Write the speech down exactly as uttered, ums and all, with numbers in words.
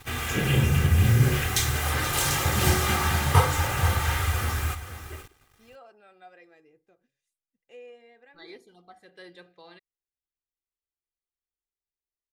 Io non l'avrei mai detto. E Ma io veramente... sono appassionata del Giappone.